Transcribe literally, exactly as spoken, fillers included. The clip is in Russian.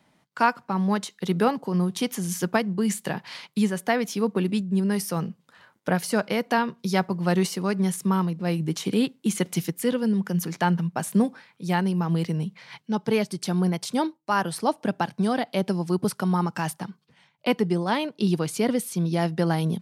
Как помочь ребенку научиться засыпать быстро и заставить его полюбить дневной сон? Про все это я поговорю сегодня с мамой двоих дочерей и сертифицированным консультантом по сну Яной Мамыриной. Но прежде чем мы начнем, пару слов про партнера этого выпуска Мамакаста. Это Билайн и его сервис «Семья в Билайне».